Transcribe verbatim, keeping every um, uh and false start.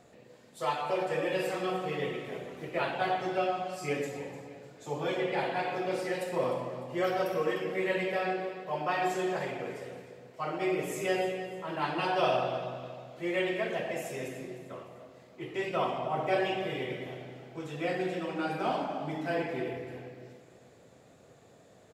So after generation of free radical, it attack to the C H four. So when it attack to the C H four, here the chlorine free radical combines with hydrogen, forming C H and another free radical, that is C H three dot. It is the organic free radical, whose name is known as the methyl free radical.